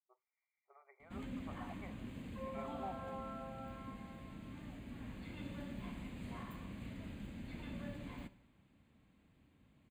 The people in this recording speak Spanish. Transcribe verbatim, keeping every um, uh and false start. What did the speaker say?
los, los tejidos de los personajes. Y luego...